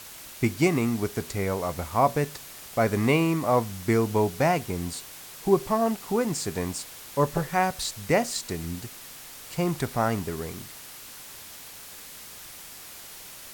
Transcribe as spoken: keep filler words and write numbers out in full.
beginning with the tale of a hobbit by the name of Bilbo Baggins, who upon coincidence, or perhaps destined, came to find the ring.